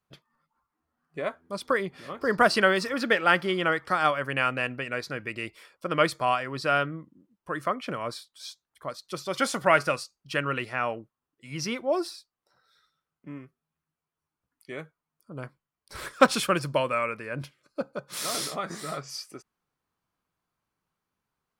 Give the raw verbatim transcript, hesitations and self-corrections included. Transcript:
Yeah, that's pretty nice. pretty impressive. You know, it was, it was a bit laggy. You know, it cut out every now and then, but you know, it's no biggie. For the most part, it was um pretty functional. I was just quite just I was just surprised at generally how easy it was. Mm. Yeah, I don't know. I just wanted to bowl that out at the end. No, nice. That's, that's